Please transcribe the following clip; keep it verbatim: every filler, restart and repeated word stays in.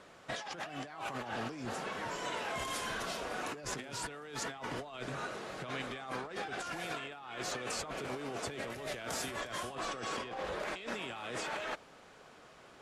It's trickling down from it, I believe. Yes, yes, there is now blood coming down right between the eyes, so it's something we will take a look at, see if that blood starts to get in the eyes.